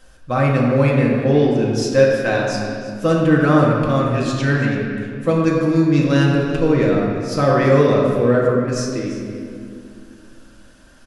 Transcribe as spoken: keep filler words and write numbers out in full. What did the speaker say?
Wainamoinen, old and steadfast, thundered on upon his journey from the gloomy land of Pohja, Sariola, forever misty.